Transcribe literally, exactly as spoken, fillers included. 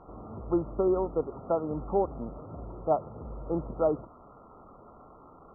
We feel that it's very important that integration